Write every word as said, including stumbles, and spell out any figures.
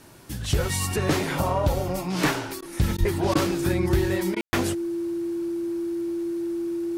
Just stay home if one thing really means